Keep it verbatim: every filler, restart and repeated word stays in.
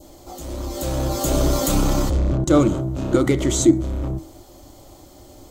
Tony, go get your suit.